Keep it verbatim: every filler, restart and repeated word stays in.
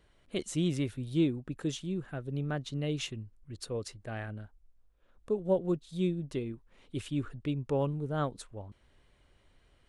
"It's easy for you because you have an imagination," retorted Diana. "But what would you do if you had been born without one?"